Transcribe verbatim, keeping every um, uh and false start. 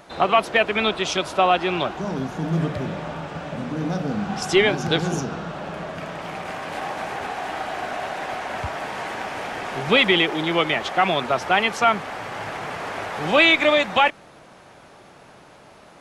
На двадцать пятой минуте счет стал один ноль. Стивен Дефу. Выбили у него мяч. Кому он достанется? Выигрывает борьбу.